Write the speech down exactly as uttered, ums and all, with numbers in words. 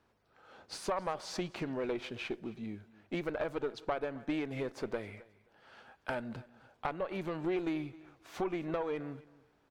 Some are seeking relationship with you, even evidenced by them being here today, and are not even really fully knowing